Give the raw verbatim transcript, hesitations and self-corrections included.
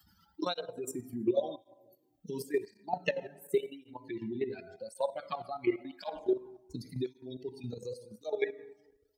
não era dezesseis vírgula um, ou seja, matéria sem nenhuma credibilidade, tá? Só para causar medo, e causou, tanto que derrubou um pouquinho das ações da Oi.